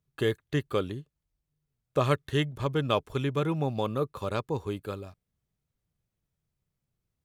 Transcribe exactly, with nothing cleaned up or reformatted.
କେକ୍‌ଟି କଲି, ତାହା ଠିକ୍ ଭାବେ ନ ଫୁଲିବାରୁ ମୋ ମନ ଖରାପ ହୋଇଗଲା।